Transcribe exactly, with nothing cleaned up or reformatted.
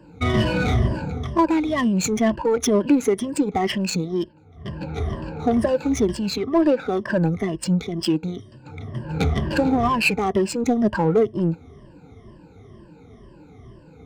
澳大利亚与新加坡就绿色经济达成协议，洪灾风险继续，茉莉河可能在今天决堤。中共二十大对新疆的讨论引